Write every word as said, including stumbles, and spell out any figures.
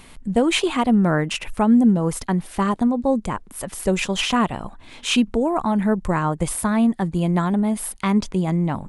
Though she had emerged from the most unfathomable depths of social shadow, she bore on her brow the sign of the anonymous and the unknown.